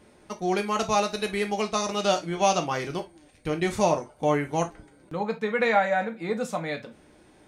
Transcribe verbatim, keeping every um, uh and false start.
കൂളിമാട് പാലത്തിന്റെ ബീമുകൾ തകർന്നത് വിവാദമായിരുന്നു. Twenty four Kozhikode. ലോകത്തെവിടെയായാലും ഏത് സമയത്തും